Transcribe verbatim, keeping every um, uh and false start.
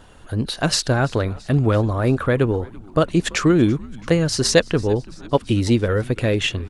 are startling and well-nigh incredible, but if true, they are susceptible of easy verification.